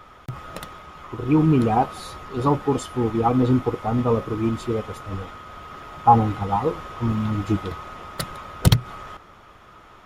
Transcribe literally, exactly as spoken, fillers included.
El riu Millars és el curs fluvial més important de la província de Castelló, tant en cabal com en longitud.